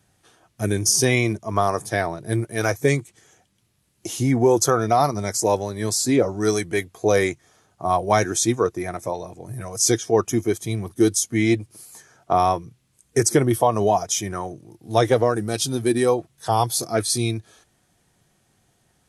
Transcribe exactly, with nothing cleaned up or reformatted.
an insane amount of talent. And, and I think he will turn it on in the next level, and you'll see a really big play uh, wide receiver at the N F L level. You know, at six four, two fifteen with good speed. Um, it's going to be fun to watch. You know, like I've already mentioned in the video, comps I've seen